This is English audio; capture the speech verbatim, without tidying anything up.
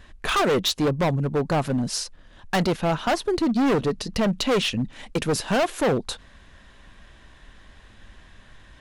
courage the abominable governess, and if her husband had yielded to temptation, it was her fault.